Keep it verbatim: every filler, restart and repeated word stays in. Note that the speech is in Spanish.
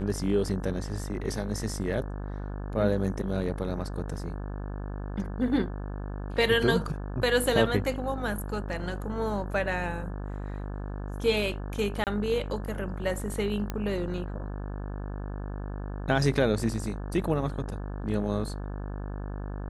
decidido sientan necesi- esa necesidad, probablemente me vaya por la mascota, sí. ¿Y Pero tú? no, pero Ok. solamente como mascota, no como para que, que cambie o que reemplace ese vínculo de un hijo. Ah, sí, claro, sí, sí, sí. Sí, como una mascota. Digamos,